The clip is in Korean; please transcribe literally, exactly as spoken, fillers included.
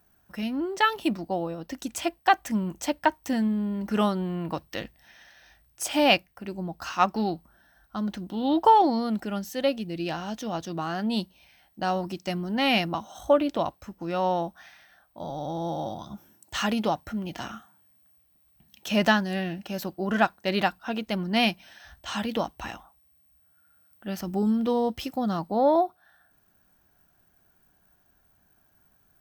굉장히 무거워요. 특히 책 같은 책 같은 그런 것들. 책, 그리고 뭐 가구, 아무튼 무거운 그런 쓰레기들이 아주 아주 많이 나오기 때문에 막 허리도 아프고요. 어, 다리도 아픕니다. 계단을 계속 오르락 내리락 하기 때문에 다리도 아파요. 그래서 몸도 피곤하고